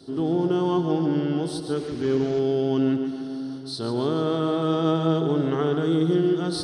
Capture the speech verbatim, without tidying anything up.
وهم مستكبرون سواء عليهم